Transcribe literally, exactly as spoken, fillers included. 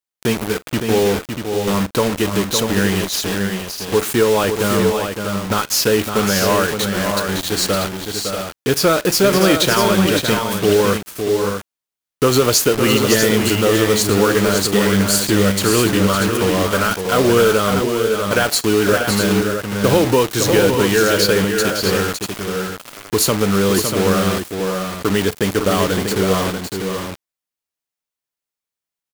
think that people people um, don't get the experience or feel like um, not safe when they are experiencing. It's just uh, it's a it's definitely a challenge, I think, for for those of us that lead games and those of us that organize games to uh, to really be mindful of. And I, I would um, I'd absolutely recommend. The whole book is good, but your essay in particular was something really for uh, for me to think about and to um,